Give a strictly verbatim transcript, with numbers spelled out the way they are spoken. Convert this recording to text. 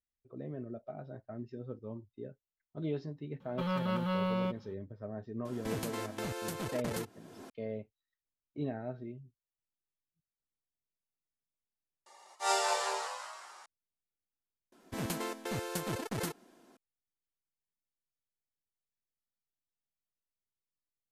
alcoholemia, no la pasan, estaban diciendo sobre todo mis tías. Aunque yo sentí que estaban exagerando un poco porque enseguida empezaron a decir, no, yo voy a viajar con ustedes, que no sé qué, y nada, sí.